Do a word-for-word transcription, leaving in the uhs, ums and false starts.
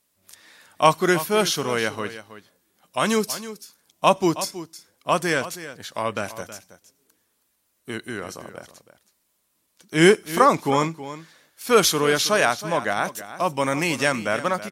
Akkor ő felsorolja, hogy anyut, aput, Adélt és Albertet. Ő, ő az Albert. Ő Frankon felsorolja saját magát abban a négy emberben, akik